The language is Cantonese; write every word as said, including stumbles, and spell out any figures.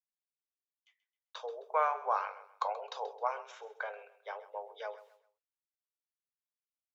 土瓜灣港島灣附近有無遊？